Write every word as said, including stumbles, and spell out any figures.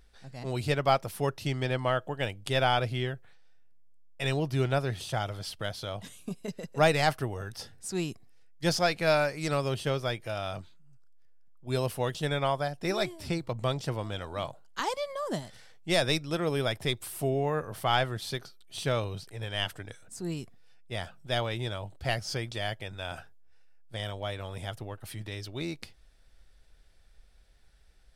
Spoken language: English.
Okay. When we hit about the fourteen minute mark, we're going to get out of here. And then we'll do another shot of espresso right afterwards. Sweet. Just like, uh, you know, those shows like uh, Wheel of Fortune and all that. They, yeah. like, tape a bunch of them in a row. I didn't know that. Yeah, they literally, like, tape four or five or six shows in an afternoon. Sweet. Yeah, that way, you know, Pat Sajak and uh, Vanna White only have to work a few days a week.